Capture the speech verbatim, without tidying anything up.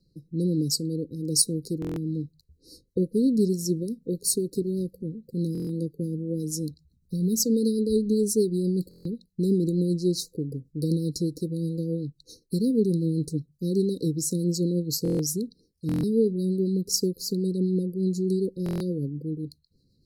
ne mu masomero agasookerwamu. Okuyigirizibwa okusookerwako kunaawanga kwa buwaze. Amasomero agayigiriza ebyemikono n'emirimu egy'ekikugu ganaateekebwangawo era buli muntu alina ebisaanyizo n'obusobozi anaweebwanga omukisa okusomera mu magunjuliro aga waggulu.